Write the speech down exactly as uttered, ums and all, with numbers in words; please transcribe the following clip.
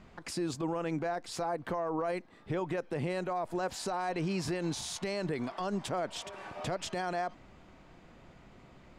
is the running back, sidecar right. He'll get the handoff left side. He's in standing, untouched. Touchdown app.